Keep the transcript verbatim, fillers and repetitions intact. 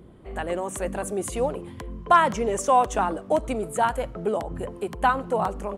dalle nostre trasmissioni, pagine social ottimizzate, blog e tanto altro ancora.